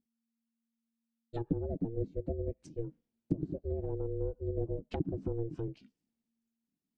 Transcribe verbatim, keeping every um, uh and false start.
La parole est à Monsieur Dominique Tian, pour soutenir l'amendement numéro quatre cent vingt-cinq.